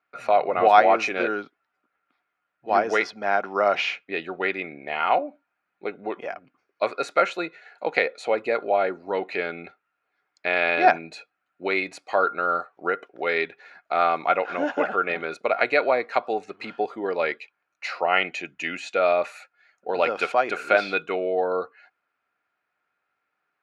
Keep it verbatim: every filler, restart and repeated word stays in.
thought when I was why watching there, it. Why is wait, this mad rush? Yeah, you're waiting now? Like, what? Yeah. Especially, okay, so I get why Roken and yeah. Wade's partner, Rip Wade, um, I don't know what her name is, but I get why a couple of the people who are, like, trying to do stuff or, like, de- defend the door,